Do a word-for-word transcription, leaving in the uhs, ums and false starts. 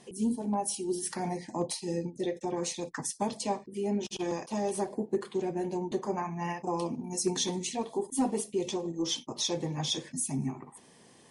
Z informacji uzyskanych od dyrektora Ośrodka Wsparcia wiem, że te zakupy, które będą dokonane po zwiększeniu środków, zabezpieczą już potrzeby naszych seniorów.